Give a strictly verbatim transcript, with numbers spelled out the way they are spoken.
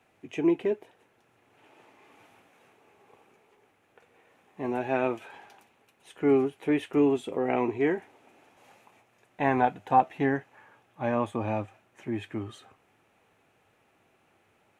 the chimney kit. And I have screws, three screws around here. And at the top here, I also have three screws.